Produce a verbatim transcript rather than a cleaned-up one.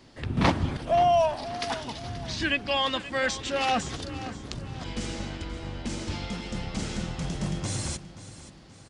Oh! Should have gone the first trust.